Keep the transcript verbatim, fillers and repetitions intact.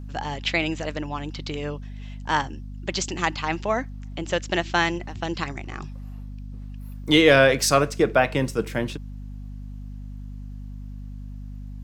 uh, trainings that I've been wanting to do, um, but just didn't have time for. And so it's been a fun, a fun time right now. Yeah, excited to get back into the trenches.